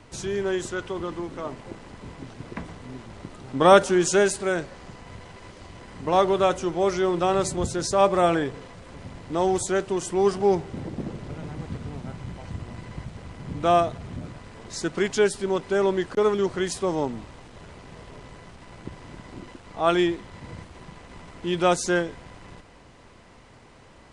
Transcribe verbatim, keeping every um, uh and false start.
Sina i Svetoga Duha. Braćo i sestre, blagodaću Božijom danas smo se sabrali na ovu svetu službu da se pričestimo telom i krvlju Hristovom, ali i da se